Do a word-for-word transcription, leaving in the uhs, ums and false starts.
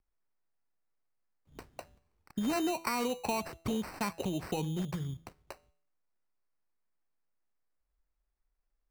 Yellow arrow cuts two circles from middle.